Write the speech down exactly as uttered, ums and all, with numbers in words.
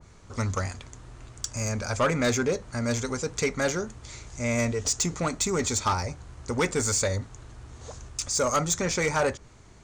Workman brand. And I've already measured it. I measured it with a tape measure, and it's two point two inches high. The width is the same. So I'm just going to show you how to